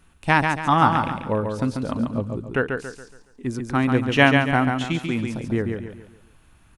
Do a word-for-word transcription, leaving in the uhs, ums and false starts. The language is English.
Cat's eye, or sunstone of the dirt, is a kind of gem found chiefly in Siberia.